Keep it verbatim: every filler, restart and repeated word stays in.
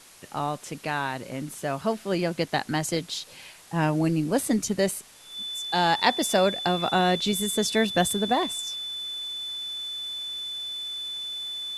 all to God. And so hopefully you'll get that message uh, when you listen to this uh, episode of uh, Jesus Sisters Best of the Best.